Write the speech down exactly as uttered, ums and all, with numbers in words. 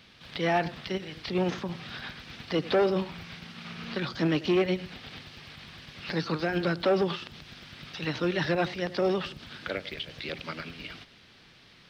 de arte, de triunfo, de todo, de los que me quieren, recordando a todos, que les doy las gracias a todos. Gracias a ti, hermana mía.